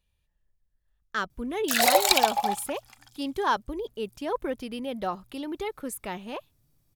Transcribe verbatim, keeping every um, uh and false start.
আপোনাৰ ইমান বয়স হৈছে কিন্তু আপুনি এতিয়াও প্ৰতিদিনে দহ কিলোমিটাৰ খোজ কাঢ়ে?